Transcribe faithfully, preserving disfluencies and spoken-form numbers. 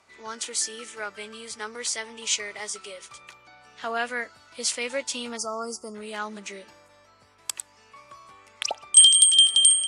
once received Robinho's number seventy shirt as a gift. However, his favorite team has always been Real Madrid.